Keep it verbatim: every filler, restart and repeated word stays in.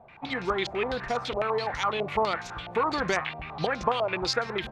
Race leader Tesoriero out in front. Further back, Mike Bond in the seventy.